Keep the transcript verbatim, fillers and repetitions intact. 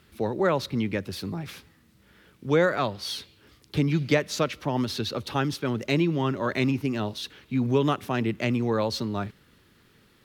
for. Where else can you get this in life? Where else can you get such promises of time spent with anyone or anything else? You will not find it anywhere else in life.